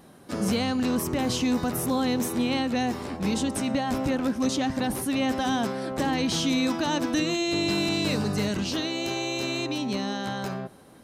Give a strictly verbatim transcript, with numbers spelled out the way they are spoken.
Землю, спящую под слоем снега, вижу тебя в первых лучах рассвета, тающую, как дым, держи.